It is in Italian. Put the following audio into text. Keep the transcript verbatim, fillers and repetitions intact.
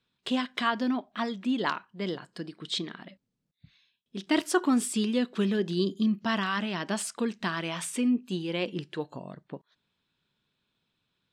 che accadono al di là dell'atto di cucinare. Il terzo consiglio è quello di imparare ad ascoltare, a sentire il tuo corpo.